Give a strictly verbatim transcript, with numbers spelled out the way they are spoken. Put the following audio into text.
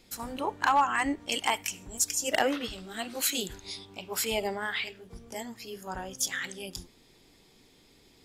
فندق او عن الاكل. ناس كتير قوي بيهمها البوفيه. البوفيه يا جماعه حلو جدا وفيه فرايتي عاليه جدا.